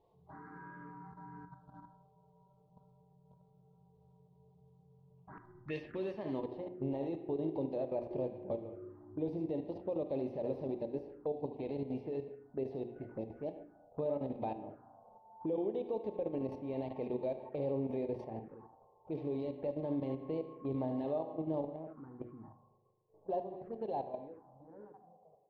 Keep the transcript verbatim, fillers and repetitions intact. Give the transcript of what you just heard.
Después de esa noche, nadie pudo encontrar rastro del pueblo. Los intentos por localizar a los habitantes o cualquier indicio de, de su existencia fueron en vano. Lo único que permanecía en aquel lugar era un río de sangre, que fluía eternamente y emanaba una aura maligna. Las noticias de la radio